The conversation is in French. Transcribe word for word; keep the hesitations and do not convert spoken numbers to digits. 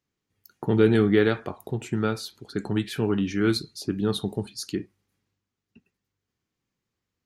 Condamné aux galères par contumace pour ses convictions religieuses, ses biens sont confisqués.